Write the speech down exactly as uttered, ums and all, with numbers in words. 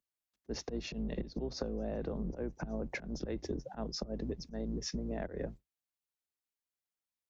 The station is also aired on low-powered translators outside of its main listening area.